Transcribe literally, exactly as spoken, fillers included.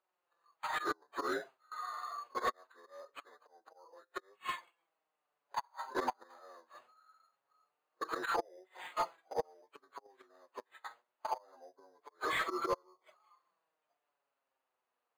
tree. Then after that, it's going to come apart like this. Then you're going to have the controls. Or with the controls, you're going to have to pry them open with like a screwdriver.